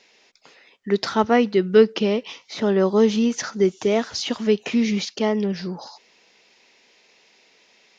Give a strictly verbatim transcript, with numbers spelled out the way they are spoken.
Le travail de Buckey sur le registre des terres survécut jusqu'à nos jours.